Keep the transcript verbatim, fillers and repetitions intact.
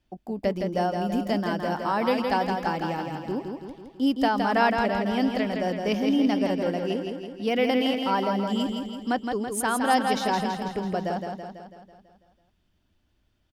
ಒಕ್ಕೂಟದಿಂದ ವಿಧಿತನಾದ ಆಡಳಿತಾಧಿಕಾರಿಯಾಗಿದ್ದು, ಈತ ಮರಾಠರ ನಿಯಂತ್ರಣದ ದೆಹಲಿ ನಗರದೊಳಗೆ ಎರಡನೇ ಆಲಂಗೀರ್ ಮತ್ತು ಸಾಮ್ರಾಜ್ಯಶಾಹಿ ಕುಟುಂಬದ